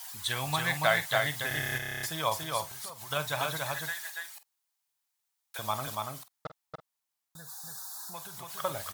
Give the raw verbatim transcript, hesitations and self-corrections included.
ଯେଉଁମାନେ ଟାଇଟାନିକ୍ ସେଇ ଅଫିସ ବୁଡ଼ା ଜାହାଜ ଜାହାଜ ସେମାନଙ୍କ ମୋତେ ଦୁଃଖ ଲାଗେ।